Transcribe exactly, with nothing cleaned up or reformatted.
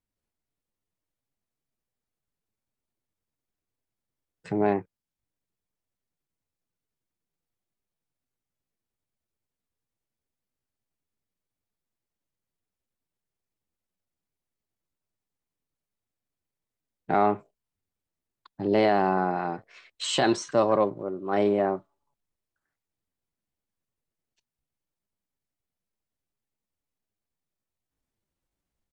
تمام. اه، اللي هي الشمس تغرب والمية.